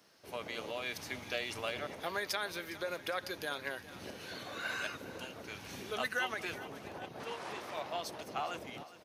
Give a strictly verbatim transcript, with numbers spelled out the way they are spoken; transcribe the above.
I'll be alive two days later. How many times have you been abducted down here? Abducted. Let me grab my... Abducted for hospitality.